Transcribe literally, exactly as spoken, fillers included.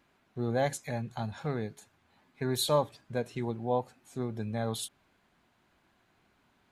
Relaxed and unhurried, he resolved that he would walk through the narrow street.